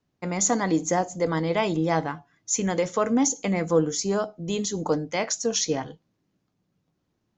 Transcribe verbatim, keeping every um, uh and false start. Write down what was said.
només analitzats de manera aïllada, sinó de formes en evolució dins un context social.